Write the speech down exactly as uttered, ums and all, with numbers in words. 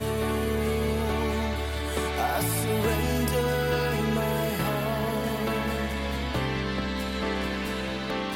I surrender.